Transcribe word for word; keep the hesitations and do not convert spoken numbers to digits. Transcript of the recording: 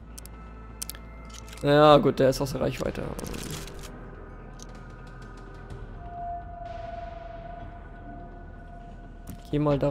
Ja gut, der ist aus der Reichweite. Geh mal da